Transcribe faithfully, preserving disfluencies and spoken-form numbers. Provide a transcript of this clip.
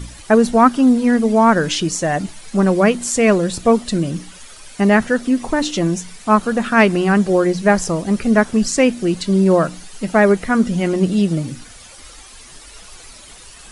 "I was walking near the water," she said, "when a white sailor spoke to me, and after a few questions offered to hide me on board his vessel and conduct me safely to New York if I would come to him in the evening."